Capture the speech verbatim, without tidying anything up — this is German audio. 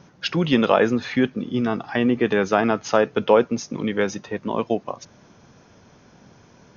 Studienreisen führten ihn an einige der seinerzeit bedeutendsten Universitäten Europas.